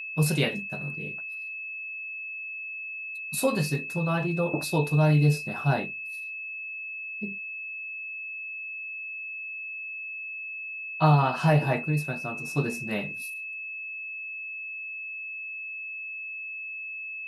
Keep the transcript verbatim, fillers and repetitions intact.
オーストリアに行ったので、そうですね、隣の、そう、隣ですね、はい。えああ、はいはい、クリスマスの後、そうですね。